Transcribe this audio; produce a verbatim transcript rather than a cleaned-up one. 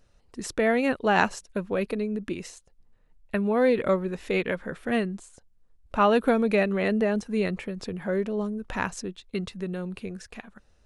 Despairing at last of wakening the beast, and worried over the fate of her friends, Polychrome again ran down to the entrance and hurried along the passage into the Gnome King's cavern.